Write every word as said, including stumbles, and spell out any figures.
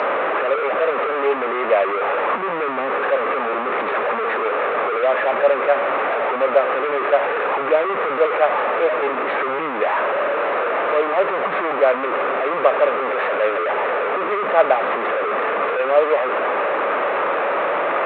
sharciga qarankan loo maleegayo midna maanta qarankan horumarkiisa kuma jiro walaasha qaranka xukuumadda talinaysa hogaaminta dalka ee islaamiga way halkan ku soo gaarnay ayuu baa qarankan ka shaqeynaya inta dhaafsiisay Soomaalidu waxay